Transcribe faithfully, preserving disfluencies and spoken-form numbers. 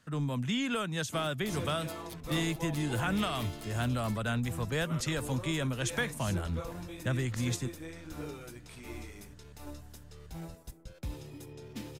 du om ligeløn? Jeg svarede, ved du hvad? Det er ikke det, livet handler om. Det handler om, hvordan vi får verden til at fungere med respekt for hinanden. Jeg vil ikke lige stille...